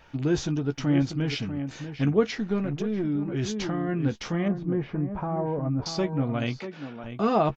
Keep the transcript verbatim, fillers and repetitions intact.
listen to the transmission. And what you're going to do is turn the transmission power on the signal link up